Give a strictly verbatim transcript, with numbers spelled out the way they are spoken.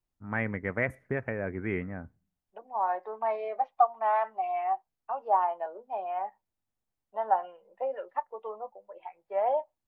May mấy cái vest viết hay là cái gì ấy nhỉ? Đúng rồi, tôi may vest tông nam nè, áo dài nữ nè, nên là cái lượng khách của tôi nó cũng bị hạn chế.